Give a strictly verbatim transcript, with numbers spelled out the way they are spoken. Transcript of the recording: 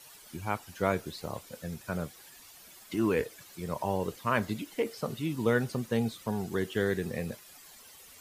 You have to drive yourself and kind of do it, you know, all the time. Did you take some? Did you learn some things from Richard and and